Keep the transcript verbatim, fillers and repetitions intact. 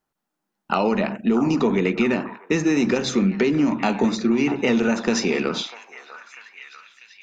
Ahora lo único que le queda es dedicar su empeño a construir el rascacielos.